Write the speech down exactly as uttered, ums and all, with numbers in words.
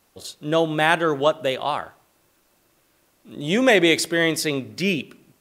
no matter what they are. You may be experiencing deep,